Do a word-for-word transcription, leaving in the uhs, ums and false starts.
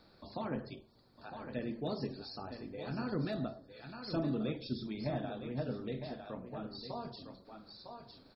authority uh, that it was exercising there. And I remember some of the lectures we had. Uh, we had a lecture from one sergeant